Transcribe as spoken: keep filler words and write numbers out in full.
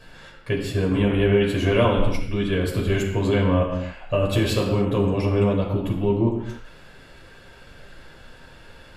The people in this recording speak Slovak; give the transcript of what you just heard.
Keď mi neveríte, že reálne to študujete, ja si to tiež pozriem a, a tiež sa budem tomu možno venovať na kultúr blogu.